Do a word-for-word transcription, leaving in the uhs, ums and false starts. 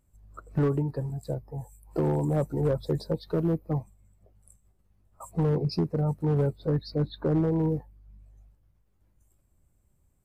Loading करना चाहते हैं। तो मैं अपनी वेबसाइट सर्च कर लेता हूँ। अपने इसी तरह अपनी वेबसाइट सर्च कर लेनी है।